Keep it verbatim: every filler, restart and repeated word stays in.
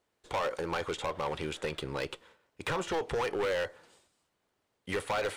part, and Mike was talking about when he was thinking, like, it comes to a point where your fight or